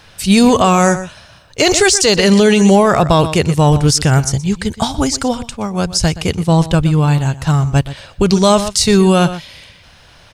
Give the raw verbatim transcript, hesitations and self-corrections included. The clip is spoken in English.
If you are interested in learning more about Get Involved Wisconsin, you can always go out to our website, get involved w i dot com. But would love to uh,